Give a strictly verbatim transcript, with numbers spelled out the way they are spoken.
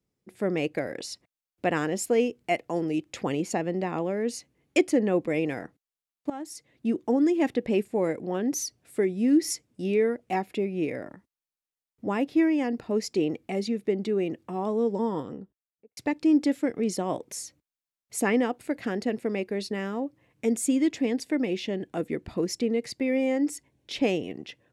for makers. But honestly, at only twenty-seven dollars, it's a no-brainer. Plus, you only have to pay for it once for use year after year. Why carry on posting as you've been doing all along, expecting different results? Sign up for Content for Makers now and see the transformation of your posting experience change